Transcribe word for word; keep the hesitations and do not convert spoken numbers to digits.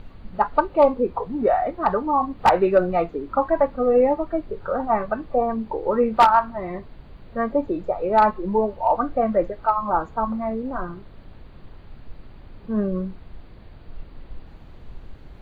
Đặt bánh kem thì cũng dễ mà đúng không? Tại vì gần nhà chị có cái bakery á, có cái cửa hàng bánh kem của Rivan nè, nên cái chị chạy ra chị mua một ổ bánh kem về cho con là xong ngay mà. Ừ.